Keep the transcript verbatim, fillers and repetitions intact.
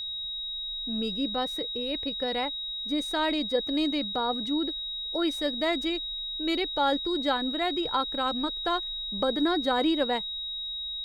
मिगी बस्स एह् फिकर ऐ जे साढ़े जतनें दे बावजूद होई सकदा ऐ जे मेरे पालतू जानवरै दी आक्रामकता बधना जारी र'वै।